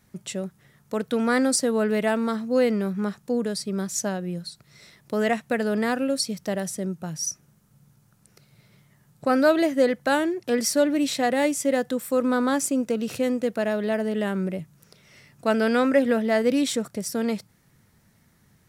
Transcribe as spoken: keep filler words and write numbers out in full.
Por tu mano se volverán más buenos, más puros y más sabios. Podrás perdonarlos y estarás en paz. Cuando hables del pan, el sol brillará y será tu forma más inteligente para hablar del hambre. Cuando nombres los ladrillos que son